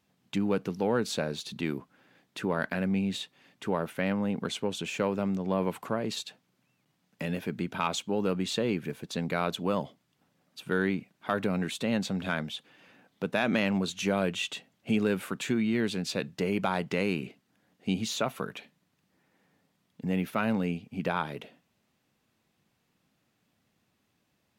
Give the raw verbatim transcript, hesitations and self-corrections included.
do what the Lord says to do to our enemies, to our family. We're supposed to show them the love of Christ. And if it be possible, they'll be saved if it's in God's will. It's very hard to understand sometimes. But that man was judged. He lived for two years and said day by day he, he suffered. And then he finally, he died.